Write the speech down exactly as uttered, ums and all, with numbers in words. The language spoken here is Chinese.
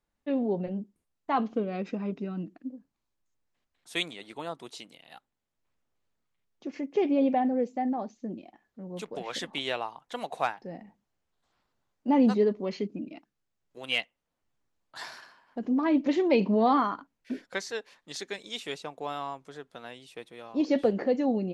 对我们大部分人来说还是比较难的。所以你一共要读几年呀？就是这边一般都是三到四年，如果就博士博士的话。毕业了，这么快？对，那你那觉得博士几年？五年。我的妈呀，不是美国啊！可是你是跟医学相关啊，不是本来医学就要医学本科就五年。